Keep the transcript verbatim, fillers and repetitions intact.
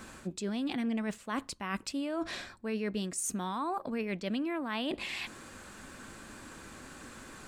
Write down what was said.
doing, and I'm going to reflect back to you where you're being small, where you're dimming your light.